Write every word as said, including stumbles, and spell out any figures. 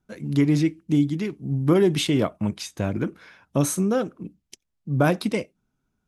Gelecekle ilgili böyle bir şey yapmak isterdim. Aslında belki de